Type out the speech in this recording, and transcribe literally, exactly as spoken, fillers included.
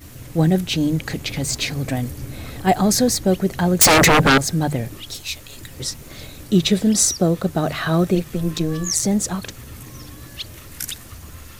one of Jean Kuchka's children. I also spoke with Alexandra Bell's mother, Keisha Akers. Each of them spoke about how they've been doing since October.